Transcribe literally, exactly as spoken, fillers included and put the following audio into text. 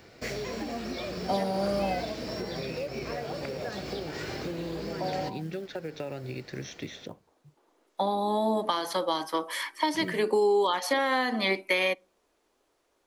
어. 어. 인종차별자라는 얘기 들을 수도 있어. 어 맞아, 맞아. 사실 음. 그리고 아시안 일대